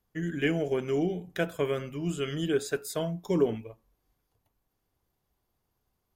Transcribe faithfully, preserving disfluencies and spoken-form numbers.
Rue Léon Renault, quatre-vingt-douze mille sept cents Colombes